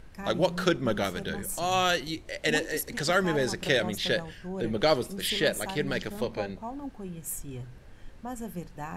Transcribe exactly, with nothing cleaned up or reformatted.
Like, what could MacGyver do? Oh, you, and because I remember as a kid, I mean, shit, the MacGyver was the shit. Like, he'd make a flippin'